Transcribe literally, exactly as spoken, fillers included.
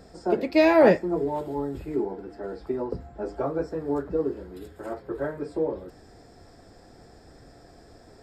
Get the carrot! Casting a warm orange hue over the terrace fields, as Ganga Singh worked diligently, perhaps preparing the soil